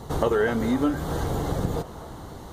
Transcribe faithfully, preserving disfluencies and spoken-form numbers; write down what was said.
Other end even.